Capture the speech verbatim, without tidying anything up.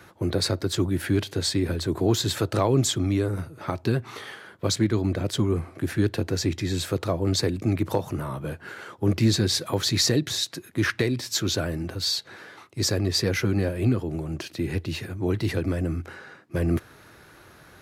Und das hat dazu geführt, dass sie also großes Vertrauen zu mir hatte, was wiederum dazu geführt hat, dass ich dieses Vertrauen selten gebrochen habe. Und dieses auf sich selbst gestellt zu sein, das ist eine sehr schöne Erinnerung und die hätte ich, wollte ich halt meinem, meinem